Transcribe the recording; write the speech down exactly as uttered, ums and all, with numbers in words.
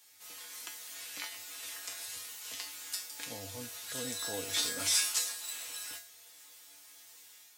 もう本当に香りしています。